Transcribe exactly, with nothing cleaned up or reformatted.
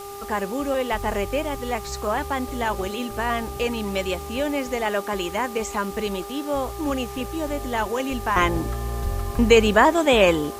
Carburo en la carretera Tlaxcoapan-Tlahuelilpan, en inmediaciones de la localidad de San Primitivo, municipio de Tlahuelilpan. Derivado de él.